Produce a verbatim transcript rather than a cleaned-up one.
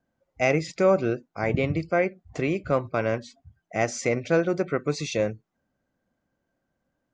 Aristotle identified three components as central to the proposition.